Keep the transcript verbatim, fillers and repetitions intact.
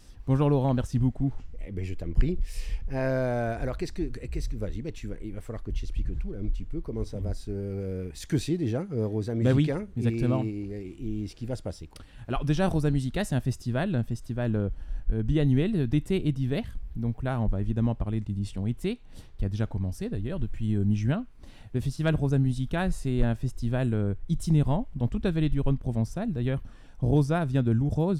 Bonjour Laurent, merci beaucoup. Eh ben, je t'en prie. Euh, alors, qu'est-ce que, qu'est-ce que, vas-y, ben, tu vas, il va falloir que tu expliques tout, là, un petit peu, comment ça va se, ce que c'est déjà, euh, Rosa Musica, ben oui, exactement. Et, et, et ce qui va se passer, quoi. Alors déjà, Rosa Musica, c'est un festival, un festival euh, biannuel d'été et d'hiver. Donc là, on va évidemment parler de l'édition été, qui a déjà commencé d'ailleurs depuis euh, mi-juin. Le festival Rosa Musica, c'est un festival euh, itinérant dans toute la vallée du Rhône provençal. D'ailleurs, Rosa vient de loup rose,